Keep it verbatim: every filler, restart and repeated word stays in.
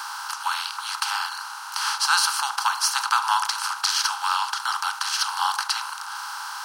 way you can. So those are four points. Think about marketing for a digital world, not about digital marketing.